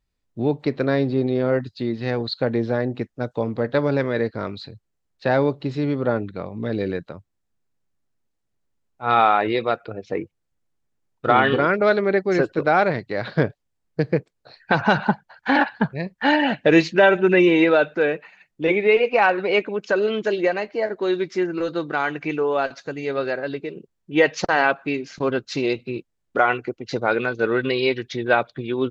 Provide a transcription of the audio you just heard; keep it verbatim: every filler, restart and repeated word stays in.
वो कितना इंजीनियर्ड चीज है, उसका डिजाइन कितना कॉम्पेटेबल है मेरे काम से, चाहे वो किसी भी ब्रांड का हो, मैं ले लेता हूँ। हाँ, ये बात तो है सही। क्यों, ब्रांड ब्रांड वाले मेरे कोई से तो रिश्तेदार हैं क्या? हैं? रिश्तेदार तो नहीं है, ये बात तो है। लेकिन ये है कि आदमी एक वो चलन चल गया ना कि यार कोई भी चीज लो तो ब्रांड की लो आजकल, ये वगैरह। लेकिन ये अच्छा है, आपकी सोच अच्छी है कि ब्रांड के पीछे भागना जरूरी नहीं है, जो चीज आपकी यूज